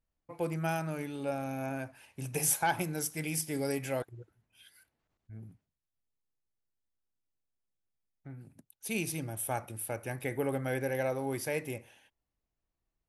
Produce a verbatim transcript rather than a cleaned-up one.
troppo di mano il, il design stilistico dei giochi. Mm. Mm. Sì, sì, ma infatti, infatti, anche quello che mi avete regalato voi, Seti,